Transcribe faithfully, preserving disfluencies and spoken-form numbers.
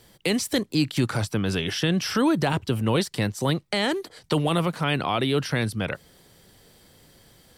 instant E Q customization, true adaptive noise canceling, and the one-of-a-kind audio transmitter.